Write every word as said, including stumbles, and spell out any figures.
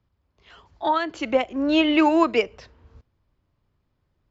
он тебя не любит